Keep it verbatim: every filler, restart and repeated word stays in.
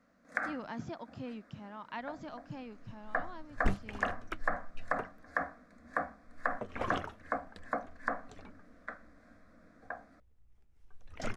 Still, I say okay, you cannot. I don't say okay, you cannot. What I mean to say?